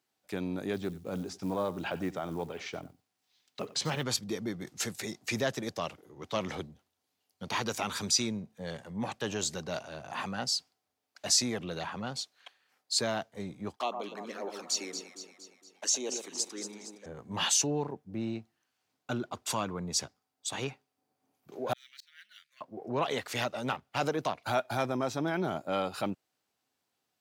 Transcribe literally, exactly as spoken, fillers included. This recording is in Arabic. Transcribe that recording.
لكن يجب الاستمرار بالحديث عن الوضع الشامل. طيب اسمح لي بس بدي في, في, في ذات الإطار وإطار الهدنة نتحدث عن خمسين محتجز لدى حماس، أسير لدى حماس، سيقابل ب مئة وخمسين أسير فلسطيني محصور بالأطفال والنساء، صحيح؟ ورأيك في هذا؟ نعم هذا الإطار. هذا ما سمعناه.